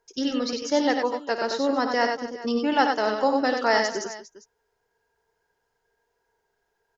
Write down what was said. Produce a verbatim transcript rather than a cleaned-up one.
ilmusid selle kohta ka surmateated ning üllataval kombel kajastas